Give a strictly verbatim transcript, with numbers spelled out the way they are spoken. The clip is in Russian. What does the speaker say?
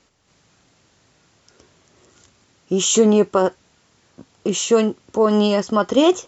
еще не по еще по не смотреть.